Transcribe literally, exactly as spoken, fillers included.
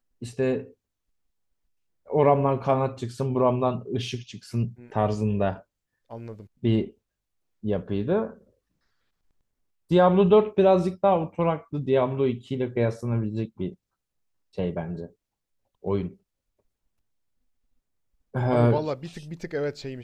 işte oramdan kanat çıksın, buramdan ışık çıksın Hmm, tarzında anladım. bir yapıydı. Diablo dört birazcık daha oturaklı, Diablo iki ile kıyaslanabilecek bir şey bence. Oyun. Abi Ee, valla bir tık bir tık evet şeymiş.